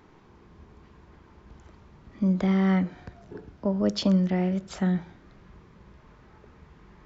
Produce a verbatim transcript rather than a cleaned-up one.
Да, очень нравится.